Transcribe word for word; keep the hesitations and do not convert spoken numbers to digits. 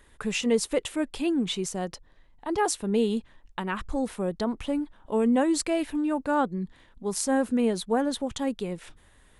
"Cushion is fit for a king," she said, "and as for me, an apple for a dumpling or a nosegay from your garden will serve me as well as what I give."